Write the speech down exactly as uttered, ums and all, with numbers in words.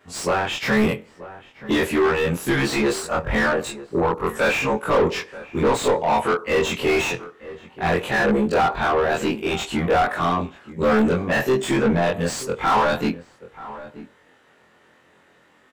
slash training. If you're an enthusiast, a parent, or a professional coach, we also offer education. At academy dot power athlete h q dot com, learn the method to the madness, the Power Athlete